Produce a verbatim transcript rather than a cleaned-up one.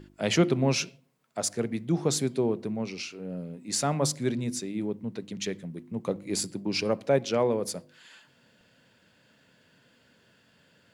А еще ты можешь оскорбить Духа Святого, ты можешь э, и сам оскверниться, и вот ну, таким человеком быть. Ну, как если ты будешь роптать, жаловаться.